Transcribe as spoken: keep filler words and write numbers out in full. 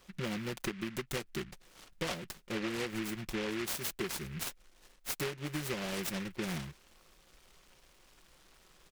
none that could be detected, but, aware of his employer's suspicions, stood with his eyes on the ground.